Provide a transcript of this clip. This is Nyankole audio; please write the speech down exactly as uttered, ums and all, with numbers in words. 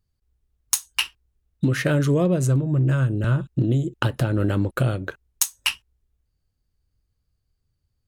mushanju wabazamu munaana ni ataano na mukaaga.